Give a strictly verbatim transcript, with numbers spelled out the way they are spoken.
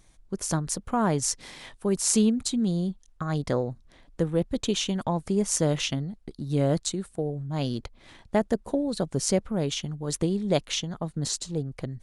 with some surprise, for it seemed to me idle, the repetition of the assertion heretofore made, that the cause of the separation was the election of Mister Lincoln.